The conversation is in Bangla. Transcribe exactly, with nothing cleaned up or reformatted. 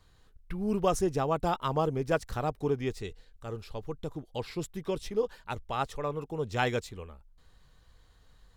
ট্যুর বাসে যাওয়াটা আমার মেজাজ খারাপ করে দিয়েছে কারণ সফরটা খুব অস্বস্তিকর ছিল আর পা ছড়ানোর কোনও জায়গা ছিল না।